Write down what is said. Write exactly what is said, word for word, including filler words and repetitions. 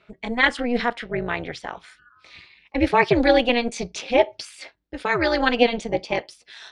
And that's where you have to remind yourself. And before I can really get into tips, before I really want to get into the tips,